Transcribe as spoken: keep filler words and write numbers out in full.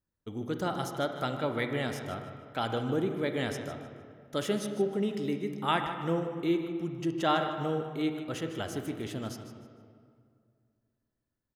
लघुकथा आसतात तांकां वेगळें आसता, कादंबरीक वेगळें आसता. तशेंच कोंकणीक लेगीत आठ णव एक पुज्य चार णव एक अशें क्लासिफिकेशन आसा.